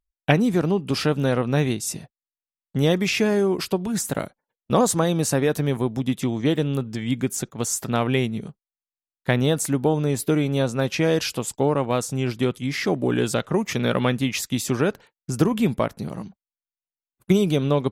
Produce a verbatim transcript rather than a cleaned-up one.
Они вернут душевное равновесие. Не обещаю, что быстро, но с моими советами вы будете уверенно двигаться к восстановлению. Конец любовной истории не означает, что скоро вас не ждет еще более закрученный романтический сюжет с другим партнером. В книге много